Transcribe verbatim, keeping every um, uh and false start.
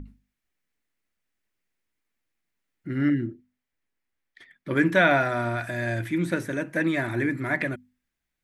امم طب انت، آه، في مسلسلات تانية علمت معاك؟ انا